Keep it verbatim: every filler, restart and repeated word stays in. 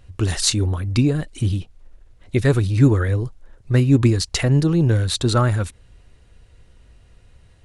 Bless you, my dear E. If ever you are ill, may you be as tenderly nursed as I have